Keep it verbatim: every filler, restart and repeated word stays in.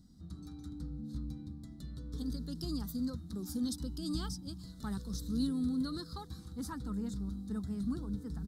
Gente pequeña haciendo producciones pequeñas ¿eh? para construir un mundo mejor es alto riesgo, pero que es muy bonito también.